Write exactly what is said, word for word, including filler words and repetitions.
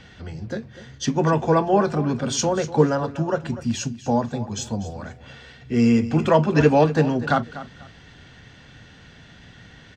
Si comprano con l'amore tra due persone e con la natura che ti supporta in questo amore. E purtroppo delle volte non capita.